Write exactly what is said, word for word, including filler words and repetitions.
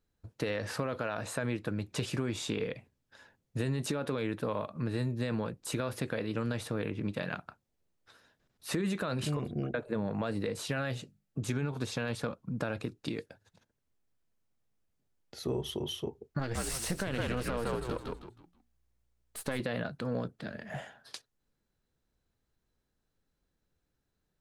で、空から下見るとめっちゃ広いし、全然違うところにいると、もう全然もう違う世界でいろんな人がいるみたいな。数時間飛行機乗るだけでもマジで知らないし、自分のこと知らない人だらけっていう。そうそうそう。なんか世界の広さをちょっと伝えたいなと思ったね。